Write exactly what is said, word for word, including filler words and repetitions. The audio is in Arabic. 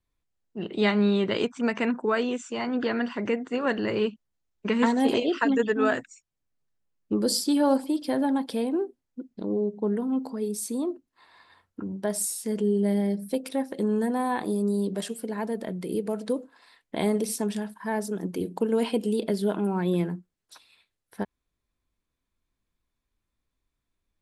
يعني لقيتي مكان كويس يعني بيعمل الحاجات دي ولا ايه؟ انا جهزتي ايه لقيت لحد مكان. دلوقتي؟ بصي، هو في كذا مكان وكلهم كويسين. بس الفكرة في ان انا يعني بشوف العدد قد ايه برضو، لان انا لسه مش عارفة هعزم قد ايه. كل واحد ليه اذواق معينة.